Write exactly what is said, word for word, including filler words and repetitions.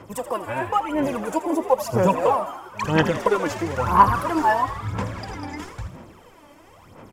무조건 콩밥 있는데도 무조건 솥밥 시켜요? 저희한테 끓으면 시킵니다. 아, 그런가요?